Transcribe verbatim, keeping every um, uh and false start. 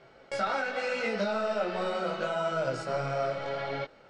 सा रे गा मा गा सा